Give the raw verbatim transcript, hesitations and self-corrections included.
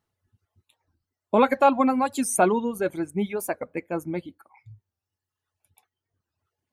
Hola, ¿qué tal? Buenas noches. Saludos de Fresnillo, Zacatecas, México.